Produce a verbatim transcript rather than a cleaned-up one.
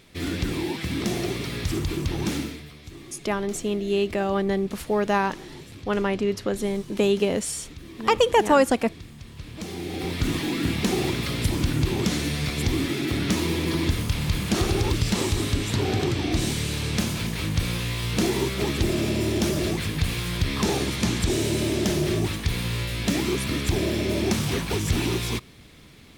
It's down in San Diego, and then before that, one of my dudes was in Vegas. I think that's yeah. always like a